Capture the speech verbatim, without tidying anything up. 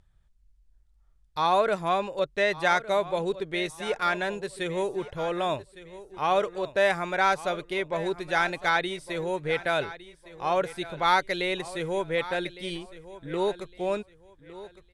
आओर हम ओतय जा कऽ बहुत बेसी आनन्द सेहो उठओलहुँ आओर ओतय हमरासभके बहुत जानकारी सेहो भेटल आओर सिखबाक लेल सेहो भेटल कि लोक कोन